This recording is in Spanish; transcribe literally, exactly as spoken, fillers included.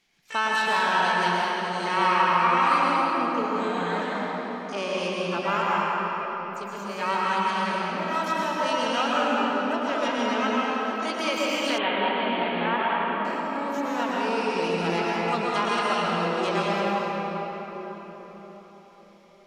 Falla la la e la barra siempre se llama no no no no pero hay que decirle a la niña de la casa no fue una regla para contarle cuando quiera.